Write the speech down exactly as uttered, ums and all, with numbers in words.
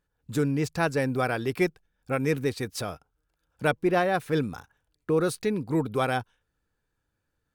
जुन निष्ठा जैनद्वारा लिखित र निर्देशित छ र पिराया फिल्ममा टोरस्टिन ग्रुडद्वारा